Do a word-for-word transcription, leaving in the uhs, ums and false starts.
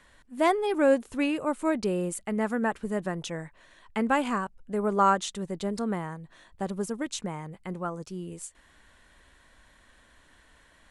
Then they rode three or four days, and never met with adventure, and by hap they were lodged with a gentle man, that was a rich man and well at ease.